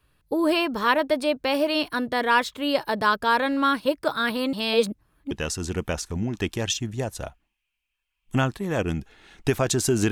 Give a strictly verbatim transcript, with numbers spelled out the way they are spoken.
उहे भारत जे पहिरिएं अंतर्राष्ट्रीय अदाकारनि मां हिकु आहिनि ऐं putea să-ți răpească multe, chiar și viața. În al treilea rând, te face să-ți